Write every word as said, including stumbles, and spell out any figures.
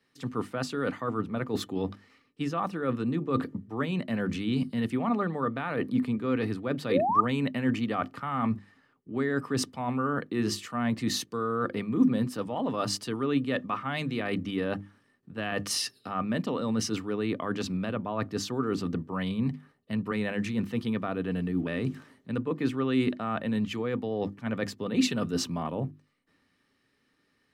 professor at Harvard's Medical School. He's author of the new book, Brain Energy. And if you want to learn more about it, you can go to his website, brain energy dot com, where Chris Palmer is trying to spur a movement of all of us to really get behind the idea that uh, mental illnesses really are just metabolic disorders of the brain and brain energy and thinking about it in a new way. And the book is really uh, an enjoyable kind of explanation of this model.